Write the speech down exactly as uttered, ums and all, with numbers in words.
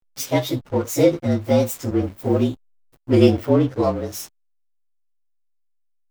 was captured Port Said and advanced to within forty, within forty kilometers.